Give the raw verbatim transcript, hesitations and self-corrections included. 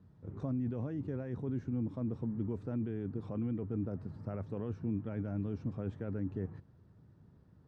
کاندیداهایی که رأی خودشون رو میخوان بگفتن به خانم لوپن، طرفداراشون، رأی دهندگانشون خواهش کردن که